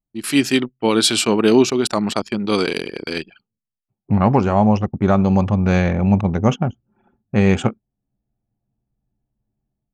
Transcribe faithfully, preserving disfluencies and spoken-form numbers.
difícil por ese sobreuso que estamos haciendo de, de ella. Bueno, pues ya vamos recopilando un montón de un montón de cosas. Eh, so